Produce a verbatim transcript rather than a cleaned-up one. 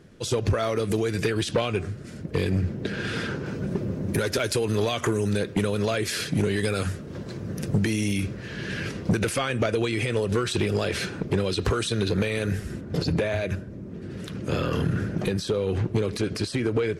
So proud of the way that they responded. And you know, I, I told in the locker room that, you know, in life, you know, you're going to be defined by the way you handle adversity in life, you know, as a person, as a man, as a dad. Um, and so, you know, to, to see the way that